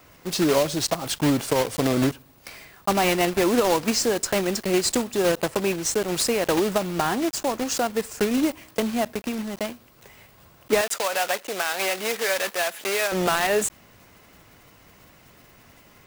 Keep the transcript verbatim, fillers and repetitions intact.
Samtidig også startskuddet for, for noget nyt. Og Marianne Almbjerg, udover at vi sidder tre mennesker her i studiet, og der formentlig sidder nogle seere derude, hvor mange tror du så vil følge den her begivenhed i dag? Jeg tror, der er rigtig mange. Jeg har lige hørt, at der er flere miles